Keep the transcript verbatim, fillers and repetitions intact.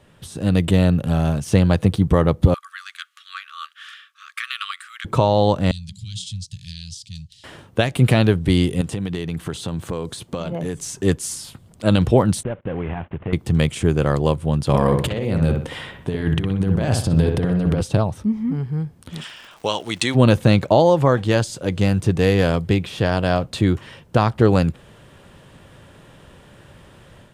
And again, uh, Sam, I think you brought up a really good point on uh, kind of knowing who to call and the questions to ask, and that can kind of be intimidating for some folks, but it it's it's an important step that we have to take to make sure that our loved ones are okay and that they're doing their best and that they're in their best health. Mm-hmm. Mm-hmm. Well, we do want to thank all of our guests again today. A big shout out to Doctor Len